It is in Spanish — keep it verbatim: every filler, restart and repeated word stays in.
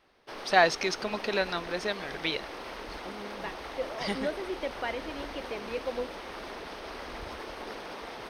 O sea, es que es como que los nombres se me olvidan. No sé si te parece bien que te envíe como